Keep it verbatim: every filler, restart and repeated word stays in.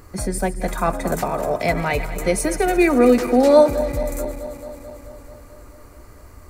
This is like the top to the bottle, and like this is gonna be really cool.